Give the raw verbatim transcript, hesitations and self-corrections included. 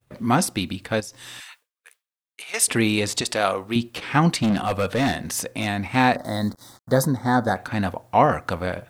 It must be, because history is just a recounting of events and ha- and doesn't have that kind of arc of a